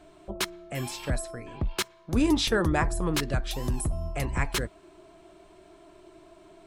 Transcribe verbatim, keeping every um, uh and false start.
and stress-free. We ensure maximum deductions and accurate